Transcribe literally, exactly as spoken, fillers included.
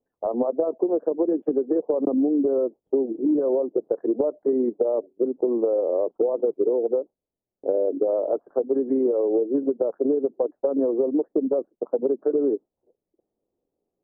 ماده کوم خبره چې د دې خو نه موږ توغیر اول ته تقریبات کوي دا بالکل افواده دروغ ده دا خبرې دي. وزیر د داخلي د پاکستان یو ځل مخکې دا خبرې کړې وي